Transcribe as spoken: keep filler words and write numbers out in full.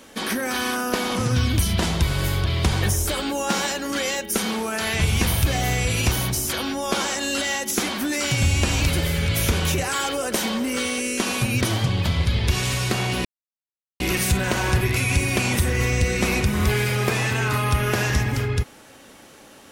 ground, and someone ripped away your faith, someone let you bleed, forgot what you need. It's not easy moving on.